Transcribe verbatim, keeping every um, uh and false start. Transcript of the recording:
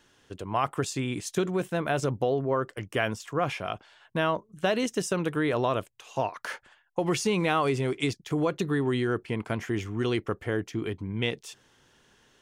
The democracy stood with them as a bulwark against Russia. Now, that is to some degree a lot of talk. What we're seeing now is, you know, is to what degree were European countries really prepared to admit